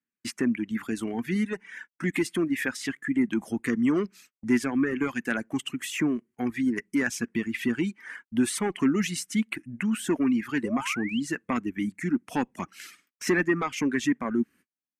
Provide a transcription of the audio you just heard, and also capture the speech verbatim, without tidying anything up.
système de livraison en ville, plus question d'y faire circuler de gros camions. Désormais, l'heure est à la construction en ville et à sa périphérie de centres logistiques d'où seront livrées les marchandises par des véhicules propres. C'est la démarche engagée par le